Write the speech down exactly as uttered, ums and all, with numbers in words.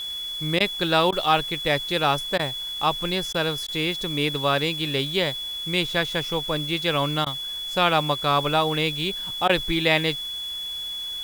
में cloud architecture आस्तै अपने सर्वस्रेश्ठ मेदवारें गी लेइयै म्हेशा शशोपंज च रौह्‌न्नां; साढ़ा मकाबला उ'नें गी हड़पी लैने